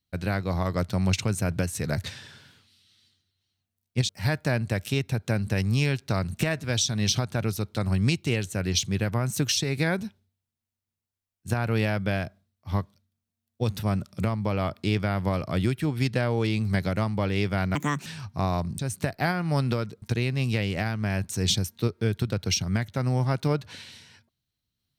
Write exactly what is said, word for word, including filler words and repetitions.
Drága hallgatom, most hozzád beszélek. És hetente, két hetente nyíltan, kedvesen és határozottan, hogy mit érzel és mire van szükséged. Zárójelbe, ha ott van Rambala Évával a YouTube videóink, meg a Rambala Évának a... És ezt te elmondod, tréningjei elmehetsz, és ezt tudatosan megtanulhatod.